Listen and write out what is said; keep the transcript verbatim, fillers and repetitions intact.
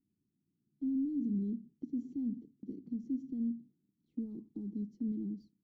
And amazingly, it's a scent that's consistent throughout all their terminals.